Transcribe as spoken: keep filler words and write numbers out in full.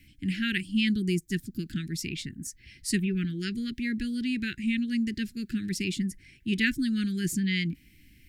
and how to handle these difficult conversations. So if you want to level up your ability about handling the difficult conversations, you definitely want to listen in.